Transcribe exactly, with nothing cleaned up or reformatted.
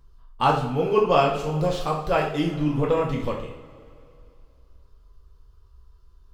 আজ মঙ্গলবার সন্ধ্যা সাতটায় এই দুর্ঘটনাটি ঘটে।